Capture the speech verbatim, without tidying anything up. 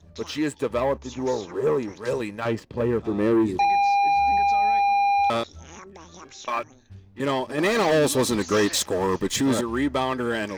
but she has developed into a really, really nice player for Mary's. You think it's, you think it's all right? Uh, uh, you know, and Anna Holz wasn't a great scorer, but she was a rebounder and a